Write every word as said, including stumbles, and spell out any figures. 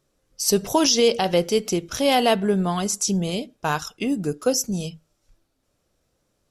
Ce projet avait été préalablement estimé par Hugues Cosnier.